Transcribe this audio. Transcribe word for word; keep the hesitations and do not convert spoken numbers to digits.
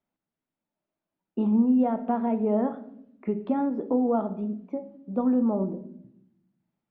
Il n'y a par ailleurs que quinze howardites dans le monde.